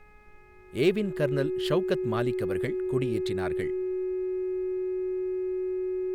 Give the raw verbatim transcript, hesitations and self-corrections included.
ஏவின் kernel Shaukat Malik அவர்கள் கொடியேற்றினார்கள்.